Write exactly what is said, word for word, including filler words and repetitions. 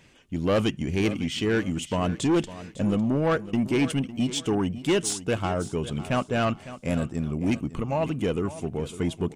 You love it, you hate it, you share it, you respond to it, and the more engagement each story gets, the higher it goes in the countdown. And at the end of the week, we put them all together for both Facebook